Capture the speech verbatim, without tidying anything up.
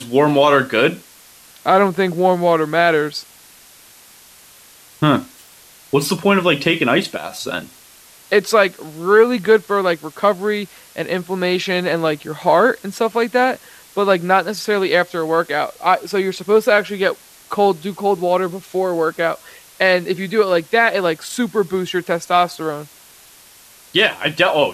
warm water good? I don't think warm water matters. Huh. What's the point of, like, taking ice baths, then? It's, like, really good for, like, recovery and inflammation and, like, your heart and stuff like that. But, like, not necessarily after a workout. I, so you're supposed to actually get cold, do cold water before a workout. And if you do it like that, it, like, super boosts your testosterone. Yeah, I de- oh,